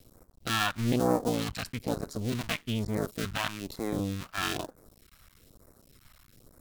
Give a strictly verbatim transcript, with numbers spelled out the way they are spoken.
uh, mineral oil just because it's a little bit easier for them to uh,